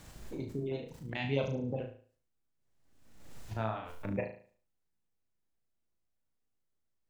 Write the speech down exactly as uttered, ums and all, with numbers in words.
इसलिए मैं भी अपने अंदर हाँ